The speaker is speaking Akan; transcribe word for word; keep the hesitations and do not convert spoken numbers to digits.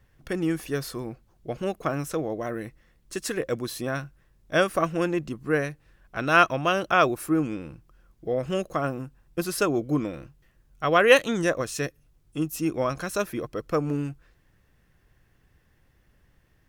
mpanimfie so wɔ ho kwan sɛ wɔware kyekyere abusua ɛmfa ho ne dibrɛ anaa ɔman a wɔfiri mu wɔ ho kwan nso sɛ wɔgu no. Awareɛ nyɛ ɔhyɛ nti wɔn ankasa fi ɔpɛpa mu